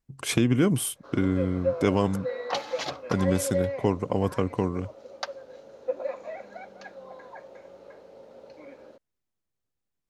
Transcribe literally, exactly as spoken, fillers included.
Şey biliyor musun? Ee, devam animesini. Korra, Avatar Korra.